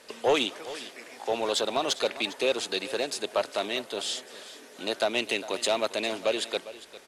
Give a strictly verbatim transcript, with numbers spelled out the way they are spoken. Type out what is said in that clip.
Hoy, como los hermanos carpinteros de diferentes departamentos, netamente en Cochabamba tenemos varios carpinteros